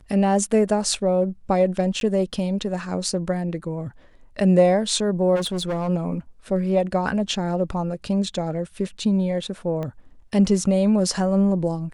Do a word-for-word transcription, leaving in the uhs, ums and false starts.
And as they thus rode, by adventure they came to the house of Brandegore, and there Sir Bors was well known, for he had gotten a child upon the king's daughter fifteen years afore, and his name was Helen LeBlanc.